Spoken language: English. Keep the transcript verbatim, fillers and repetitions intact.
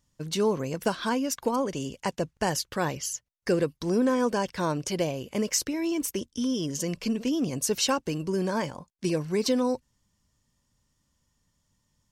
of jewelry of the highest quality at the best price. Go to Blue Nile dot com today and experience the ease and convenience of shopping Blue Nile, the original